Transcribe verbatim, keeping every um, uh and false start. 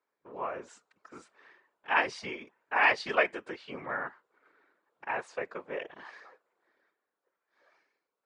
was, because I actually, I actually liked it, the humor aspect of it.